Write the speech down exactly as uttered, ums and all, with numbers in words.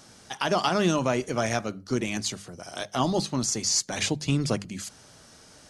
I don't I don't even know if I if I have a good answer for that. I almost want to say special teams, like if you